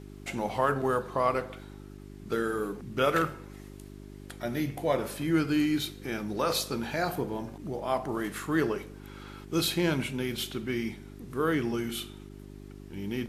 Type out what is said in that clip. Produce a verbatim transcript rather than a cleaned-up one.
hardware product. They're better. I need quite a few of these, and less than half of them will operate freely. This hinge needs to be very loose, and you need